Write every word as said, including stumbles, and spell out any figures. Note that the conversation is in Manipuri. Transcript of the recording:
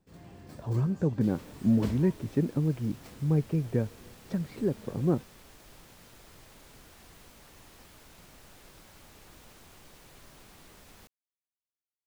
ꯊꯧꯔꯥꯡ ꯇꯧꯗꯅ ꯃꯣꯗ꯭ꯌꯨꯂꯔ ꯀꯤꯆꯟ ꯑꯃꯒꯤ ꯃꯥꯏꯀꯩꯗ ꯆꯪꯁꯤꯜꯂꯛꯄ ꯑꯃ